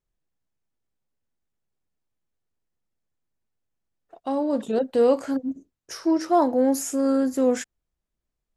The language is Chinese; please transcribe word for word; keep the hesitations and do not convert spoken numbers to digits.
哦，我觉得可能初创公司就是。